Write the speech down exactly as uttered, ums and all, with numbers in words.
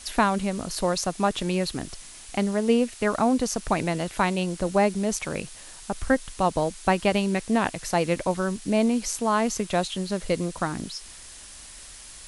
found him a source of much amusement, and relieved their own disappointment at finding the Weg mystery a pricked bubble by getting McNutt excited over many sly suggestions of hidden crimes.